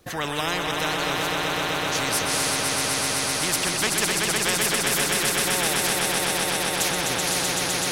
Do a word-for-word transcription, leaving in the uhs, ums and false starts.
for a line with that of Jesus. He is convicted of